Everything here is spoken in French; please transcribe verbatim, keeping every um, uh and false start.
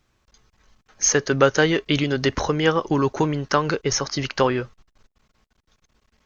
Cette bataille est l'une des premières où le Kuomintang est sorti victorieux.